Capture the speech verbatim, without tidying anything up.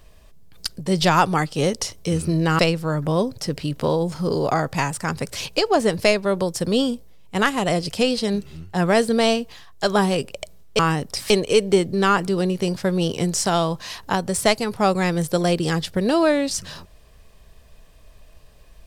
the job market is mm-hmm. not favorable to people who are past convicts. It wasn't favorable to me, and I had an education, mm-hmm. a resume, like, and it did not do anything for me. And so uh, the second program is the Lady Entrepreneurs.